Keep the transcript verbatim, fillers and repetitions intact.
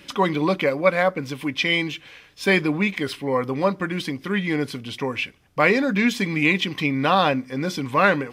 It's going to look at what happens if we change, say, the weakest floor, the one producing three units of distortion. By introducing the H M T nine in this environment,